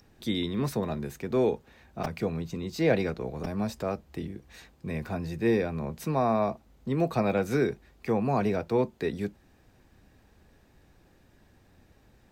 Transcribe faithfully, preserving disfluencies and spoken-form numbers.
きにもそうなんですけど、あ今日も一日ありがとうございましたっていう、ね、感じで、あの妻にも必ず今日もありがとうって言って